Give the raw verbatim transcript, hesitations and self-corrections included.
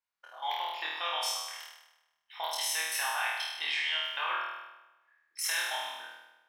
remporte l'épreuve en simple. František Čermák et Julien Knowles excellent en double.